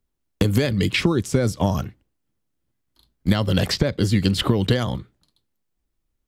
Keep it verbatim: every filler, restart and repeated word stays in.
and then make sure it says on. Now the next step is you can scroll down